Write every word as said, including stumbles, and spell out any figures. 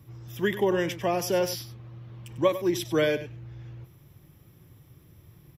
three quarter inch process, roughly spread